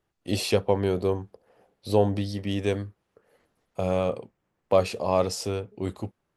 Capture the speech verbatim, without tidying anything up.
İş yapamıyordum. Zombi gibiydim. Ee, Baş ağrısı, uyku